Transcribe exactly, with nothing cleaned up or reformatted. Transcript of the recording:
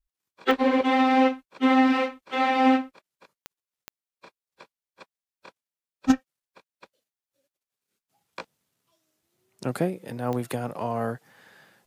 Okay, and now we've got our